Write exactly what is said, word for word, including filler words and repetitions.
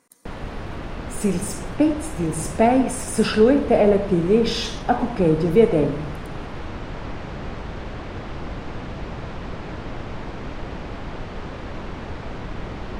Sils pezs dils peis seschlueta ella tier glisch e cucchegia viaden.